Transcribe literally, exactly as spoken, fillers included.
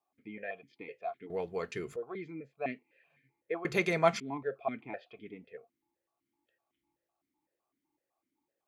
the United States after World War Two for reasons that it would take a much longer podcast to get into.